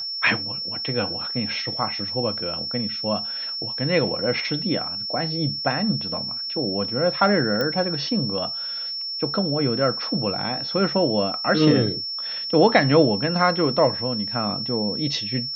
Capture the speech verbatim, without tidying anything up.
哎，我我这个我跟你实话实说吧，哥，我跟你说，我跟这个我这师弟啊关系一般，你知道吗？就我觉得他这人儿他这个性格就跟我有点儿处不来，所以说我而且嗯，就我感觉我跟他就到时候你看啊，就一起去